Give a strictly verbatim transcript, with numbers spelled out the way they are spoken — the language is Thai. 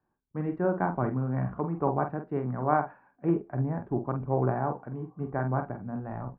เมเนเจอร์กล้าปล่อยมือไงเขามีตัววัดชัดเจนไงว่าไอ้อันเนี้ยถูกคอนโทรลแล้วอันนี้มีการวัดแบบนั้นแล้ว